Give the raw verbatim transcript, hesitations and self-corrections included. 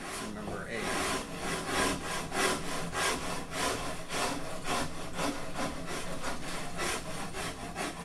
number eight.